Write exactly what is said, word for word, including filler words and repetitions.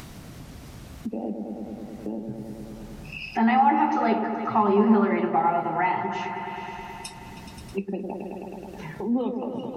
Good. Good. Then I won't have to, like, call you, Hillary, to borrow the wrench. You could. A little close.